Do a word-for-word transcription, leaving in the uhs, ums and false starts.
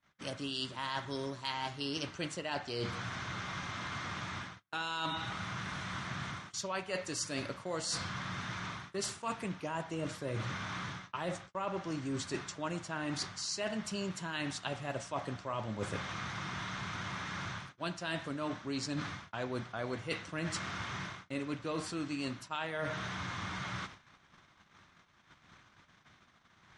It prints it out, dude. Um, so I get this thing. Of course, this fucking goddamn thing, I've probably used it twenty times, seventeen times I've had a fucking problem with it. One time, for no reason, I would I would hit print, and it would go through the entire